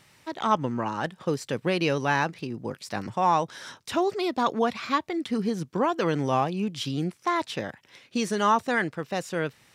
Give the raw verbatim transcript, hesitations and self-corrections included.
Abumrad, host of Radiolab, he works down the hall, told me about what happened to his brother-in-law, Eugene Thatcher. He's an author and professor of